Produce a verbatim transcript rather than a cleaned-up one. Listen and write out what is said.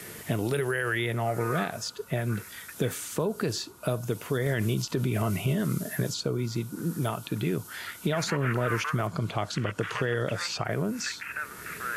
and literary and all the rest. And the focus of the prayer needs to be on him, and it's so easy not to do. He also, in Letters to Malcolm, talks about the prayer of silence.